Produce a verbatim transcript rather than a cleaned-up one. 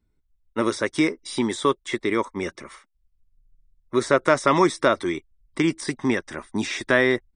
на высоте семисот четырёх метров. Высота самой статуи — тридцать метров, не считая